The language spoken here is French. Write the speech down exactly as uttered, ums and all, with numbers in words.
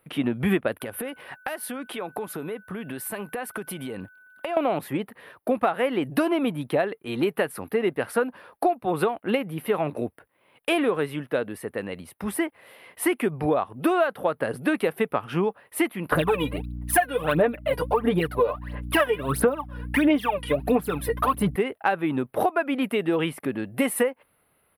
qui ne buvaient pas de café à ceux qui en consommaient plus de cinq tasses quotidiennes. Et on a ensuite comparé les données médicales et l'état de santé des personnes composant les différents groupes. Et le résultat de cette analyse poussée, c'est que boire deux à trois tasses de café par jour, c'est une très bonne idée. Ça devrait même être obligatoire, car il ressort que les gens qui en consomment cette quantité avaient une probabilité de risque de décès